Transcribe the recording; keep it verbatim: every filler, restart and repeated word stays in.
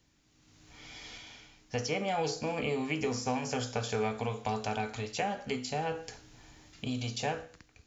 Затем я уснул и увидел солнце, что все вокруг полтора кричат, летят и летят